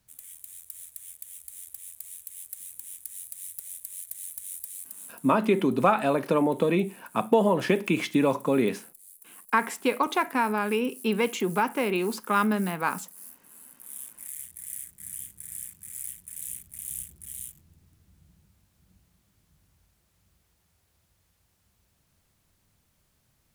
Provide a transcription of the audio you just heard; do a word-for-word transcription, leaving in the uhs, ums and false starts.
Máte tu dva elektromotory a pohon všetkých štyroch kolies. Ak ste očakávali i väčšiu batériu, sklameme vás.